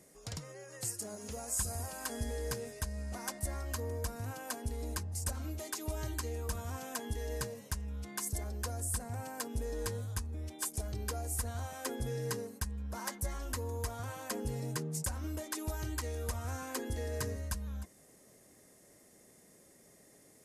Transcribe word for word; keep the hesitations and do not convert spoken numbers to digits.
Stand beside me, Batango one. Stand with you one day, one day. Stand beside me, stand beside me, Batango one. Stand with you one day, one day.